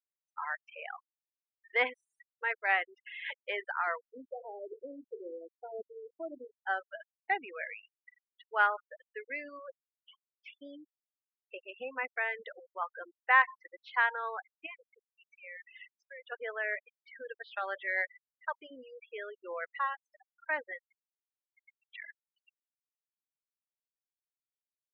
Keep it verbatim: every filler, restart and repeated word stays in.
our tail. This, my friend, is our week ahead into the holiday of February twelfth through eighteenth. Hey, hey, hey, my friend, welcome back to the channel. Dan Pisces here, spiritual healer, intuitive astrologer, helping you heal your past, present, and future.